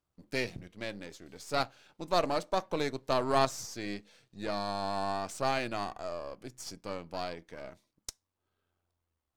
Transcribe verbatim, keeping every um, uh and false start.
tehnyt menneisyydessä, mutta varmaan olisi pakko liikuttaa Russia ja Saina, äh, vitsi toi on vaikea.